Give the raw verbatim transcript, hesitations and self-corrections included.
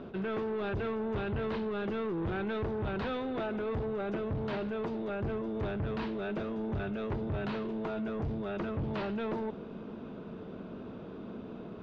I know, I know, I know, I know, I know, I know, I know, I know, I know, I know, I know, I know, I know, I know, I know, I know, I know.